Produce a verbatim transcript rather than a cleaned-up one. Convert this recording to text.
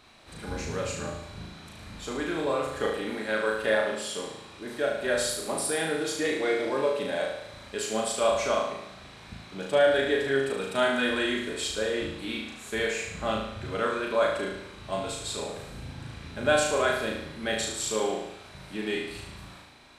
commercial restaurant. So we do a lot of cooking. We have our cabins. So we've got guests that once they enter this gateway that we're looking at, it's one-stop shopping. From the time they get here to the time they leave, they stay, eat, fish, hunt, do whatever they'd like to on this facility. And that's what I think makes it so unique.